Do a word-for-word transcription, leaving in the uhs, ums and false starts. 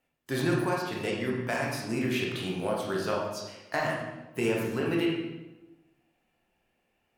There's no question that your bank's leadership team wants results, and they have limited